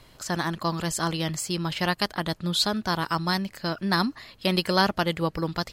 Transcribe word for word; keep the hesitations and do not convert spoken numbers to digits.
Pelaksanaan Kongres Aliansi Masyarakat Adat Nusantara Aman ke enam yang digelar pada dua puluh empat